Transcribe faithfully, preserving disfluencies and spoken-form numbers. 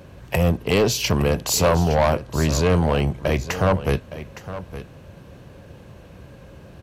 an instrument somewhat resembling a trumpet.